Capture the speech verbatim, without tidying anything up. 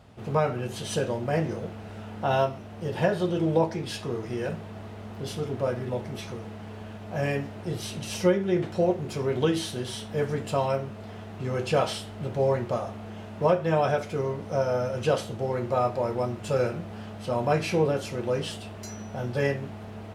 At the moment it's set on manual. Um, it has a little locking screw here, this little baby locking screw, and it's extremely important to release this every time you adjust the boring bar. Right now I have to uh, adjust the boring bar by one turn, so I'll make sure that's released, and then